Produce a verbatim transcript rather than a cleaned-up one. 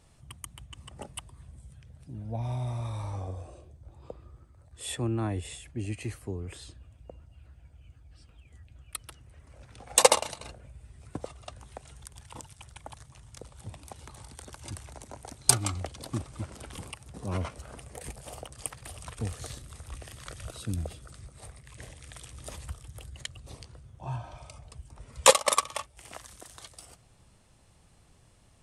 Wow, so nice, beautiful. Wow, oh, so nice.